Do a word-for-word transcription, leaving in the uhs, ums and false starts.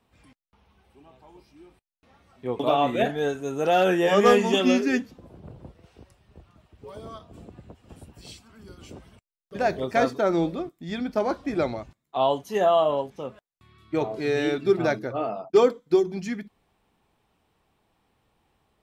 Buna tavuk yiyor. Yok abi, abi. Yemiyor Sezer abi. Yemiyor adam bok yiyecek. Bayağı dişli bir yarışma. Bir dakika yok kaç abi. Tane oldu? yirmi tabak değil ama. altı ya altı. Yok ee, dur bir dakika. dört dördüncüyü bir